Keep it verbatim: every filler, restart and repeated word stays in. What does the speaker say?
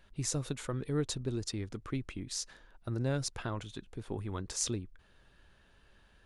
He suffered from irritability of the prepuce, and the nurse powdered it before he went to sleep.